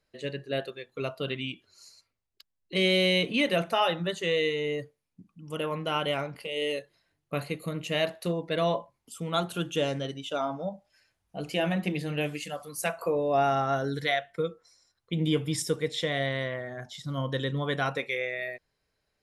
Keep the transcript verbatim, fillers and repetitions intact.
Jared Leto, che è quell'attore lì. E io in realtà invece volevo andare anche qualche concerto, però su un altro genere, diciamo. Ultimamente mi sono riavvicinato un sacco al rap, quindi ho visto che c'è, ci sono delle nuove date che